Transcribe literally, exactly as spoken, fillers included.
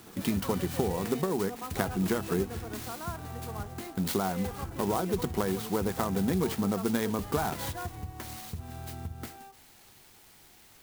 eighteen twenty-four, the Berwick, Captain Geoffrey, and Land, arrived at the place where they found an Englishman of the name of Glass.